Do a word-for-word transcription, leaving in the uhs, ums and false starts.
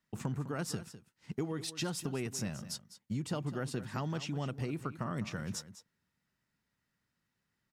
from Progressive. It works just the way it sounds. You tell Progressive how much you want to pay for car insurance,